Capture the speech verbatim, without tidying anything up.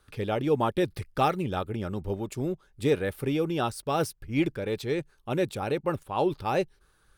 ખેલાડીઓ માટે ધિક્કારની લાગણી અનુભવું છું, જે રેફરીઓની આસપાસ ભીડ કરે છે અને જ્યારે પણ ફાઉલ થાય